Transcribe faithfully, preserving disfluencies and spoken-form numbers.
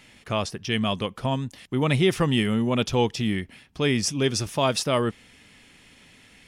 podcast at gmail dot com. We want to hear from you and we want to talk to you. Please leave us a five-star review.